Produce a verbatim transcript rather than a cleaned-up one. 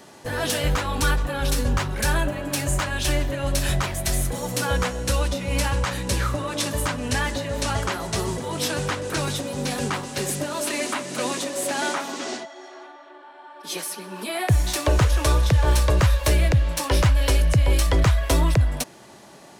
Заживем однажды, но рано не заживет. Вместо слов многоточия не хочется ночевать. Знал бы лучше ты прочь меня, но ты стал среди прочих сам. Если не о чем больше молчать, время больше не летит. Нужно